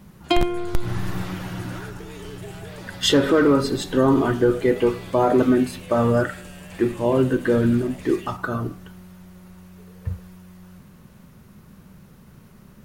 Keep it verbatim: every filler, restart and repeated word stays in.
Shepherd was a strong advocate of Parliament's power to hold the government to account.